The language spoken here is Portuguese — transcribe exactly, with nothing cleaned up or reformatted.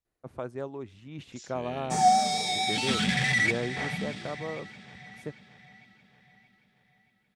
fazer a logística Sim. lá, entendeu? E aí você acaba... Você